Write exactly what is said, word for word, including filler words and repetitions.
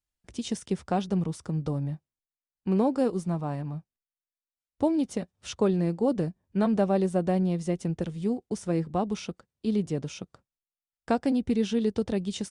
Практически в каждом русском доме. Многое узнаваемо. Помните, в школьные годы нам давали задание взять интервью у своих бабушек или дедушек? Как они пережили то трагическое